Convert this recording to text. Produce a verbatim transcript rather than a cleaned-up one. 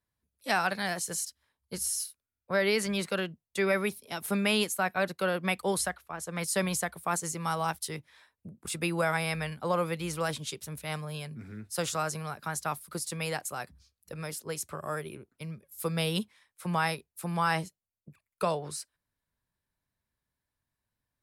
Yeah, I don't know. That's just, it's where it is, and you just got to do everything. For me, it's like I just got to make all sacrifices. I've made so many sacrifices in my life to to be where I am, and a lot of it is relationships and family and mm-hmm. socializing and all that kind of stuff. Because to me, that's like the most least priority in for me for my for my goals.